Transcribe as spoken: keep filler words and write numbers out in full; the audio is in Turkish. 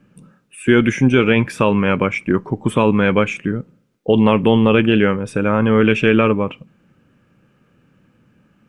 Suya düşünce renk salmaya başlıyor, koku salmaya başlıyor. Onlar da onlara geliyor mesela. Hani öyle şeyler var.